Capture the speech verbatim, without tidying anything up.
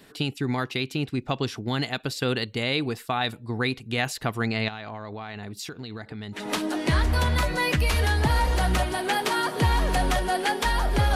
fifteenth through March eighteenth, we publish one episode a day with five great guests covering A I R O I, and I would certainly recommend it.